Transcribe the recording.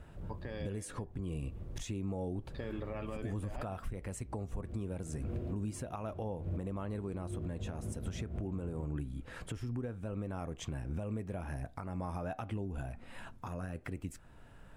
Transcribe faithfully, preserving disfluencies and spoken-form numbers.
byli schopni přijmout v uvozovkách v jakési komfortní verzi. Mluví se ale o minimálně dvojnásobné částce, což je půl milionu lidí, což už bude velmi náročné, velmi drahé a namáhavé a dlouhé, ale kritické.